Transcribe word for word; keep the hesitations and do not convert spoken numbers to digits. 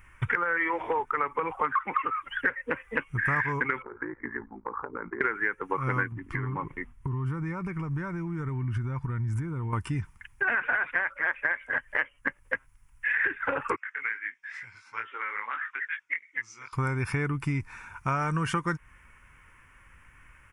کله یو خو کله بل خو تاسو نه پدې کې چې په خلا ډیره زیاته بخله دي روزه دې یاد کړه بیا دې وې راولو چې دا خو رانیز دې در واقع خدای دې خیر وکړي نو شکر